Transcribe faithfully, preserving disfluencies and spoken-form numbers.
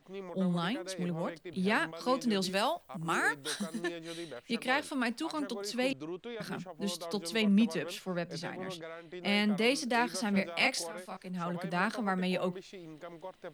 Online, is moeilijk woord. Ja, grotendeels wel, maar je krijgt van mij toegang tot twee dagen. Dus tot twee meetups voor webdesigners. En deze dagen zijn weer extra vakinhoudelijke dagen waarmee je ook